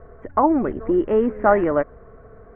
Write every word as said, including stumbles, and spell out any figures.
only the acellular